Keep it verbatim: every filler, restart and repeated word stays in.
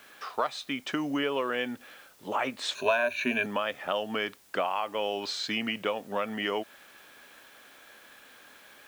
trusty two-wheeler in, lights flashing in my helmet, goggles, see me, don't run me over.